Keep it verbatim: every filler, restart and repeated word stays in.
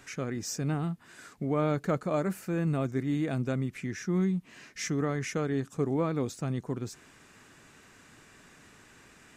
شاری سنا و کاکعرف نادری اندامی پیشوی شورای شاری قروه لوستانی کردستان